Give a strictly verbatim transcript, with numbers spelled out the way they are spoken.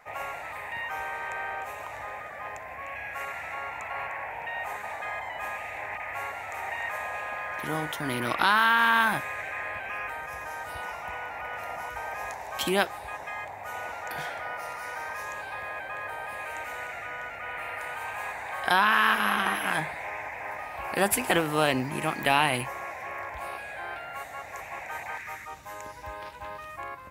Good old tornado. Ah! Keep up. Ah! That's a good one. You don't die.